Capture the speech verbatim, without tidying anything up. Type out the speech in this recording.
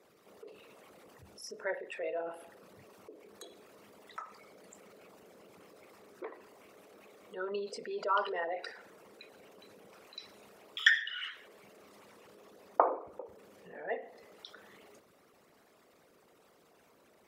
It's the perfect trade-off. No need to be dogmatic. All right.